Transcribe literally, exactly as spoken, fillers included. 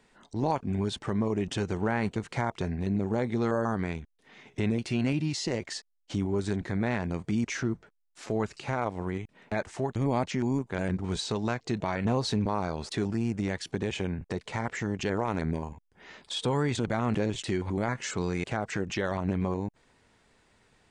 Lawton was promoted to the rank of captain in the regular army. In eighteen eighty-six, he was in command of B Troop, fourth Cavalry, at Fort Huachuca and was selected by Nelson Miles to lead the expedition that captured Geronimo. Stories abound as to who actually captured Geronimo.